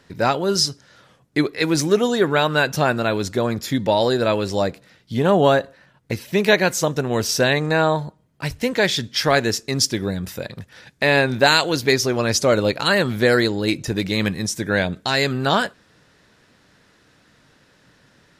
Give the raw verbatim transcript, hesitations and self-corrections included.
That was, it, it was literally around that time that I was going to Bali that I was like, you know what? I think I got something worth saying now. I think I should try this Instagram thing. And that was basically when I started. Like, I am very late to the game in Instagram. I am not